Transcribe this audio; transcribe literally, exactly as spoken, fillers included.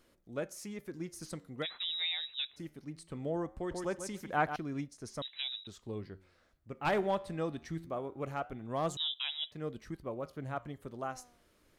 Let's see if it leads to some congressional. See if it leads to more reports. Let's, Let's see if it actually leads to some disclosure. But I want to know the truth about what, what happened in Roswell. I want to know the truth about what's been happening for the last